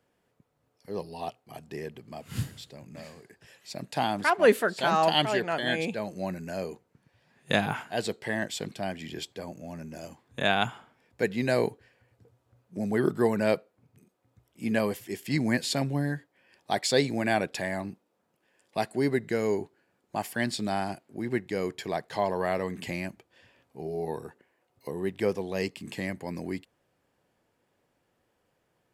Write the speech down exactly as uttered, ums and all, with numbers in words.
There's a lot I did that my parents don't know. Sometimes probably my, for Kyle, sometimes probably your not parents me. Don't want to know. Yeah. As a parent, sometimes you just don't want to know. Yeah. But you know, when we were growing up, you know, if, if you went somewhere, like say you went out of town, like we would go, my friends and I, we would go to like Colorado and camp, or or we'd go to the lake and camp on the weekend.